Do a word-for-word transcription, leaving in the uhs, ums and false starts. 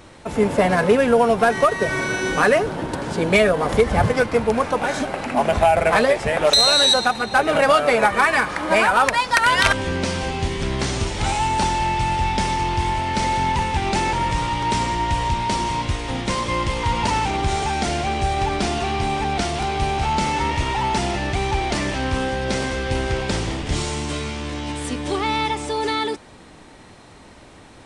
Paciencia en arriba y luego nos da el corte, ¿vale? Sin miedo, paciencia, ha perdido el tiempo muerto para eso. Vamos a mejorar los rebotes, ¿vale? ¿eh? Los solamente está faltando el rebote y las ganas. Venga, vamos. Venga, vamos.